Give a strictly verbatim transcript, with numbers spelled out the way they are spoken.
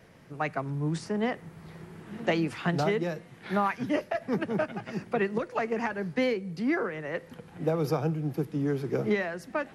like a moose in it that you've hunted? Not yet. Not yet. But it looked like it had a big deer in it. That was one hundred fifty years ago. Yes, but